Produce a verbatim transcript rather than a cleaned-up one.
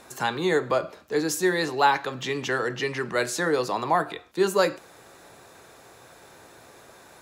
this time of year, but there's a serious lack of ginger or gingerbread cereals on the market. Feels like